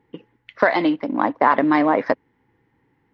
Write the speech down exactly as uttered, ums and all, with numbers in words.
for anything like that in my life.